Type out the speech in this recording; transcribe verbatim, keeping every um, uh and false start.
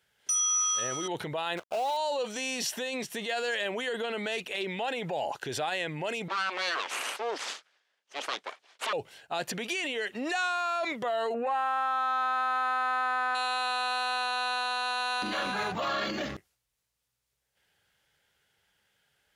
And we will combine all of these things together, and we are going to make a money ball, because I am money ball. Just like that. So, uh, to begin here, number one. Number one.